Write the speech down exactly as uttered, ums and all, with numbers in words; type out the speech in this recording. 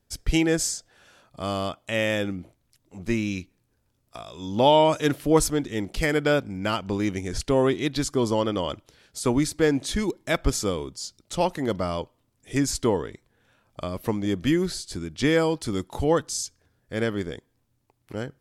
penis, uh, and the uh, law enforcement in Canada not believing his story. It just goes on and on. So we spend two episodes talking about his story, uh, from the abuse to the jail to the courts and everything, right?